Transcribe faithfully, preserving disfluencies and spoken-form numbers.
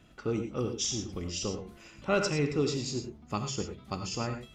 可以二次回收。它的材质特性是防水、防摔、